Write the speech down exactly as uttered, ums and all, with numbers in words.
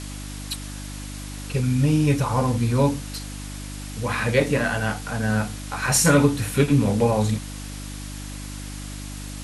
كمية عربيات وحاجات، يعني انا انا حاسس ان انا كنت في فيلم، والله العظيم.